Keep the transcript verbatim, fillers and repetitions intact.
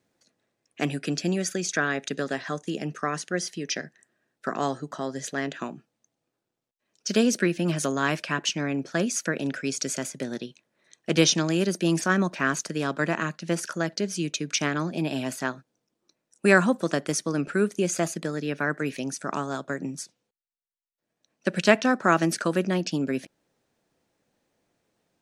and who continuously strive to build a healthy and prosperous future for all who call this land home. Today's briefing has a live captioner in place for increased accessibility. Additionally, it is being simulcast to the Alberta Activist Collective's YouTube channel in A S L. We are hopeful that this will improve the accessibility of our briefings for all Albertans. The Protect Our Province COVID nineteen briefing